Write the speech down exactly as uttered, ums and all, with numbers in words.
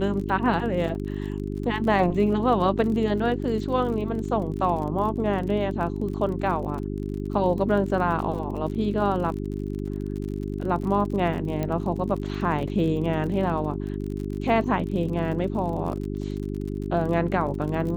ลืมตาเลยอะงานแต่งจริงแล้วแบบว่าเป็นเดือนด้วยคือช่วงนี้มันส่งต่อมอบงานด้วยอะค่ะคือคนเก่าอะเขากำลังจะลาออกแล้วพี่ก็รับรับมอบงานไงแล้วเขาก็แบบถ่ายเทงานให้เราอะแค่ถ่ายเทงานไม่พอเอองานเก่ากับงาน